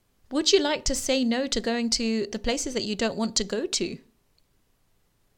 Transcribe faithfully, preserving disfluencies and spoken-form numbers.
Would you like to say no to going to the places that you don't want to go to?